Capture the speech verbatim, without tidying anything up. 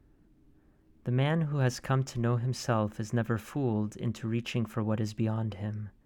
The man who has come to know himself is never fooled into reaching for what is beyond him.